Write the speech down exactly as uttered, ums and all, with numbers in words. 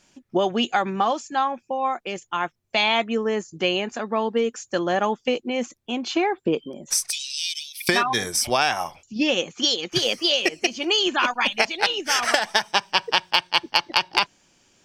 What we are most known for is our fabulous dance aerobics, stiletto fitness, and chair fitness. Fitness, no. Wow. Yes, yes, yes, yes. Is your knees all right? Is your knees all right?